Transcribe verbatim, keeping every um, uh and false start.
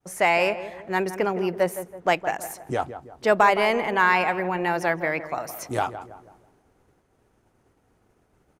say, and I'm just going to leave this like this. Yeah. Joe Biden and I, everyone knows, are very close. Yeah.